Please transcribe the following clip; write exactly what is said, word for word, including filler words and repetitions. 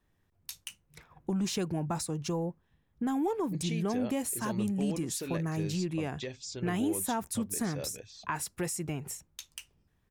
Olusegun Obasanjo, now one of the longest serving leaders for Nigeria, now he served two terms as president.